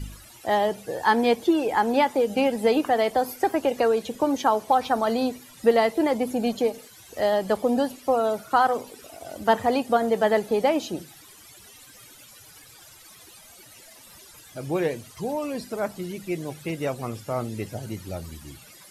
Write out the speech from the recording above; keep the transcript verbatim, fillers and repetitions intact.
امنیتي امنیت ډیر ضعیف دی. تاسو څه فکر کوئ چې کوم شاوخوا شمالي ولایتونه داسې دي چې د کندوز په ښار برخلیک باندې بدل کېدای شي؟ ګورې ټول ستراتیژیکې نقطې د افغانستان بې تهدید لاندې دي.